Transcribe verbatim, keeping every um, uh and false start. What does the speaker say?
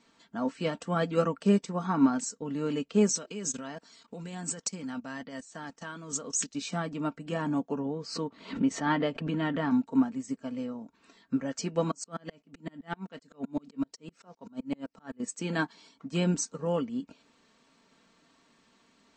Na ufiatuaji wa roketi wa Hamas ulioelekezwa Israel umeanza tena baada ya saa tano za usitishaji mapigano kuruhusu misaada ya kibinadamu kumalizika leo. Mratibu wa masuala ya kibinadamu katika Umoja Mataifa kwa maeneo ya Palestina, James Rowley,